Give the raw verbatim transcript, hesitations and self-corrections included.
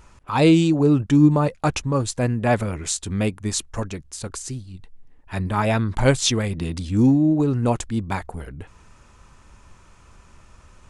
I will do my utmost endeavors to make this project succeed, and I am persuaded you will not be backward.